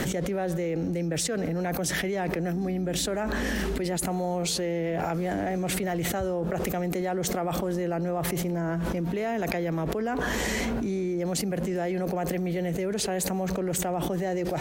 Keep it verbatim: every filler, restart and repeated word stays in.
iniciativas de, de inversión en una consejería que no es muy inversora, pues ya estamos, eh, había, hemos finalizado prácticamente ya los trabajos de la nueva oficina Emplea en la calle Amapola y hemos invertido ahí uno coma tres millones de euros. Ahora estamos con los trabajos de adecuación